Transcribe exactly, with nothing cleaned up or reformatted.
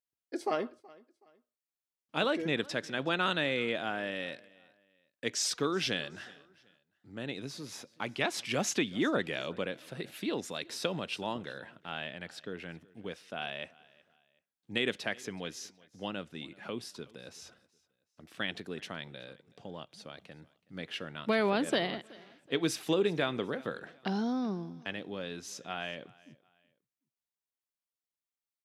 It's fine. It's fine. It's fine. I like native Texan. I went on a uh, excursion. Many. This was, I guess, just a year ago, but it, f- it feels like so much longer. Uh, an excursion with uh, native Texan was one of the hosts of this. I'm frantically trying to pull up so I can make sure not. Where to was it? it? It was floating down the river. Oh. And it was. Uh,